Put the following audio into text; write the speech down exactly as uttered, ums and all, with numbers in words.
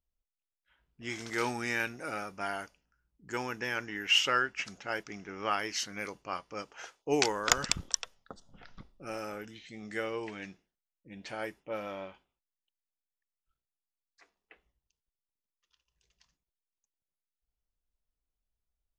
You can go in uh, by going down to your search and typing device, and it'll pop up. Or uh, you can go and, and type uh,